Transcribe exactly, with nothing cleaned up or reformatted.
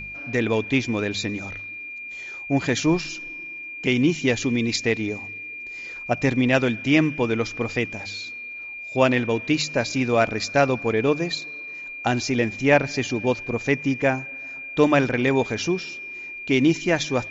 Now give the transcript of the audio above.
del bautismo del Señor. Un Jesús que inicia su ministerio. Ha terminado el tiempo de los profetas. Juan el Bautista ha sido arrestado por Herodes. Al silenciarse su voz profética, toma el relevo Jesús, que inicia su actividad